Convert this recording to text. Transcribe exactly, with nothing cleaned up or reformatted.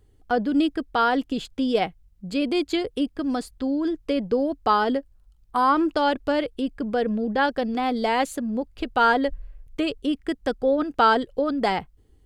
अधुनिक पाल किश्ती ऐ जेह्दे च इक मस्तूल ते दो पाल, आमतौर पर इक बरमूडा कन्नै लैस मुख्य पाल ते इक तकोन पाल होंदा ऐ।